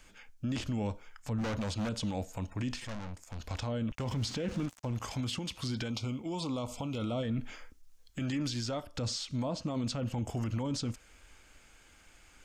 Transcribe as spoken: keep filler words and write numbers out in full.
Nicht nur von Leuten aus dem Netz, sondern auch von Politikern und von Parteien. Doch im Statement von Kommissionspräsidentin Ursula von der Leyen, in dem sie sagt, dass Maßnahmen in Zeiten von Covid neunzehn